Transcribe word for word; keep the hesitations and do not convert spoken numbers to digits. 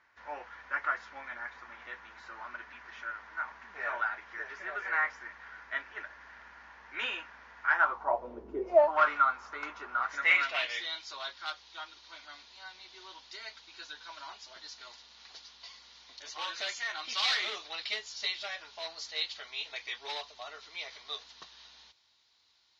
oh, that guy swung and accidentally hit me, so I'm going to beat the shit out of him. No, get the hell out of here. Just, it was an accident. And, you know, me, I have a problem with kids yeah. flooding on stage and knocking stage over my mics in, so I've got, gotten to the point where I'm, yeah, maybe a little dick because they're coming on, so I just go as hard well, as I can. I'm you sorry. Can't move. When a kid's stage dive and fall on the stage, for me, like they roll off the monitor, for me, I can move.